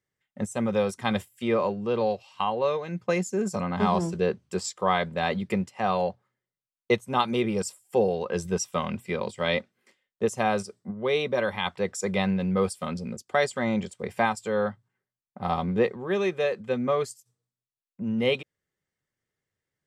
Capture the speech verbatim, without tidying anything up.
and some of those kind of feel a little hollow in places. I don't know how mm-hmm. else to describe that. You can tell it's not maybe as full as this phone feels, right? This has way better haptics, again, than most phones in this price range. It's way faster. Um, the, really, the, the most negative